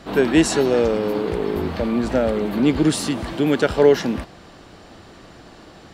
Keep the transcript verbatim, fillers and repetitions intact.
Это весело, там, не знаю, не грустить, думать о хорошем.